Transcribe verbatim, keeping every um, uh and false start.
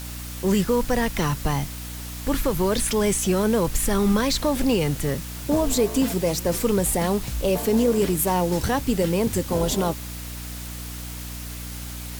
Ligou para a capa. Por favor, selecione a opção mais conveniente. O objetivo desta formação é familiarizá-lo rapidamente com as novas